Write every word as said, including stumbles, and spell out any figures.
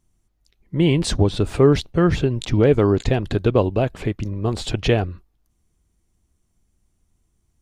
Means was the first person to ever attempt a double backflip in Monster Jam.